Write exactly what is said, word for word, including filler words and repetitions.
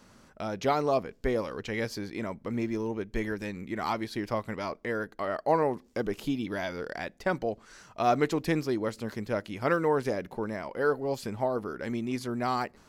Uh, John Lovett, Baylor, which I guess is, you know, maybe a little bit bigger than, you know, obviously you're talking about Eric uh, Arnold Ebiketie, rather, at Temple. Uh, Mitchell Tinsley, Western Kentucky. Hunter Norzad, Cornell. Eric Wilson, Harvard. I mean, these are not